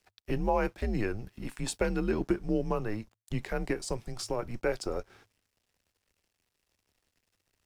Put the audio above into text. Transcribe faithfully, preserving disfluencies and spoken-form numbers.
in my opinion, if you spend a little bit more money, you can get something slightly better.